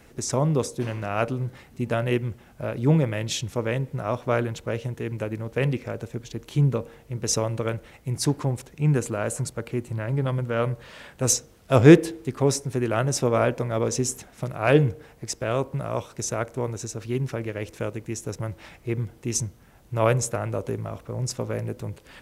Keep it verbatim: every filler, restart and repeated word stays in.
besonders dünnen Nadeln, die dann eben äh, junge Menschen verwenden, auch weil entsprechend eben da die Notwendigkeit dafür besteht, Kinder im Besonderen in Zukunft in das Leistungspaket hineingenommen werden. Das erhöht die Kosten für die Landesverwaltung, aber es ist von allen Experten auch gesagt worden, dass es auf jeden Fall gerechtfertigt ist, dass man eben diesen neuen Standard eben auch bei uns verwendet. Und